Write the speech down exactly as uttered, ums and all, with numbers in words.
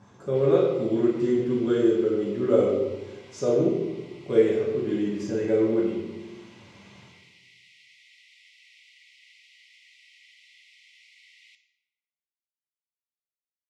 Kaolack wuro tengtunga e bami julaago sabu koye hakkude leydi Sénégal woni.